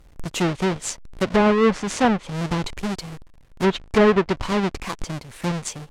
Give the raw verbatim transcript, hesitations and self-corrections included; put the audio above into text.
The truth is that there was something about Pluto which goaded the pirate captain to frenzy.